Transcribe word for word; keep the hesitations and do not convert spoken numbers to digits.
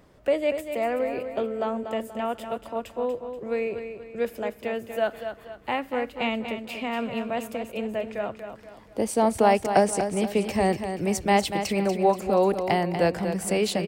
Physics theory alone does not accurately reflect the effort and the time invested in the job. That sounds like a significant mismatch between the workload and the compensation.